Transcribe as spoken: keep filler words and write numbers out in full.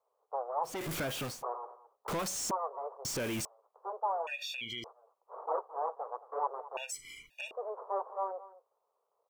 State professionals, cost studies, exchanges.